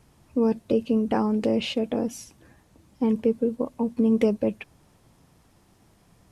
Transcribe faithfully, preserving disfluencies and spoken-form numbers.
were taking down their shutters and people were opening their bedrooms.